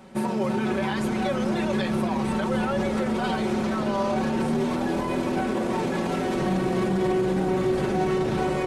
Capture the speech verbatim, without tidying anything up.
Forward a little bit, as we get a little bit faster, we're only doing about eight knots.